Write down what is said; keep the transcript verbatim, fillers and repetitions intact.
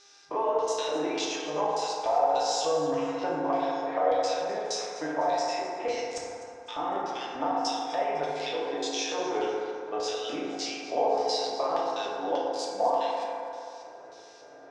But at least you're not as bad as some read-and-write character who revised his hits, and not made to kill his children, but at least he wasn't as bad as Lot's wife.